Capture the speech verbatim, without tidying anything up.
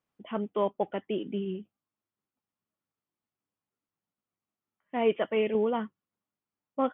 ทำตัวปกติดีใครจะไปรู้ล่ะว่า